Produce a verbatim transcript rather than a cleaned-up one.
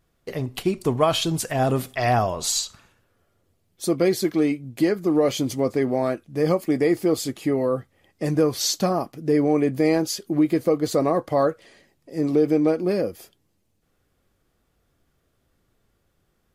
and keep the Russians out of ours. So basically, give the Russians what they want. They hopefully they feel secure, and they'll stop. They won't advance. We can focus on our part and live and let live.